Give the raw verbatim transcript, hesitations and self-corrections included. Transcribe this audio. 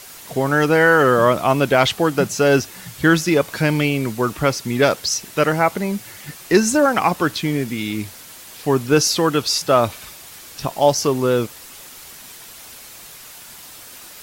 corner there or on the dashboard that says, here's the upcoming WordPress meetups that are happening. Is there an opportunity for this sort of stuff to also live